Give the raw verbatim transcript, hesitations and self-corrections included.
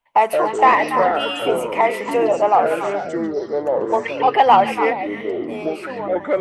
哎，从大从第一学期开始就有的老师，我我跟老师，嗯，是我们。